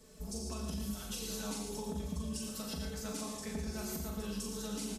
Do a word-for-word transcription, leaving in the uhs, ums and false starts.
Chłopak na cię za ucho, wykończył jak zabawkę, teraz stawiasz go w zarzut.